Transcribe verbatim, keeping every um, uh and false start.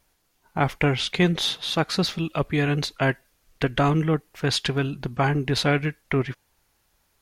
After Skin's successful appearance at the Download Festival, the band decided to reform.